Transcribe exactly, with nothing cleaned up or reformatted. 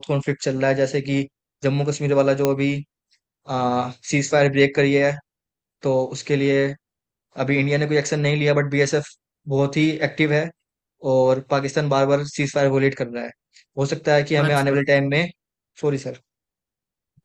Conflict चल रहा है, जैसे कि जम्मू कश्मीर वाला जो अभी सीज फायर ब्रेक करी है, तो उसके लिए अभी इंडिया ने कोई एक्शन नहीं लिया, बट बीएसएफ बहुत ही एक्टिव है और पाकिस्तान बार बार सीज फायर वोलेट कर रहा है। हो सकता है कि हमें आने अच्छा। वाले टाइम में, सॉरी सर,